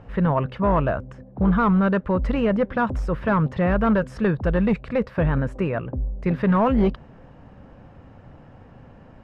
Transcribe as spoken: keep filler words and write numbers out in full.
finalkvalet. Hon hamnade på tredje plats och framträdandet slutade lyckligt för hennes del. Till final gick